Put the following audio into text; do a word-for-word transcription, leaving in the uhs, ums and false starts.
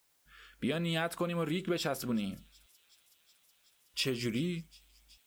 بیا نیت کنیم و ریگ بچسبونیم. چجوری؟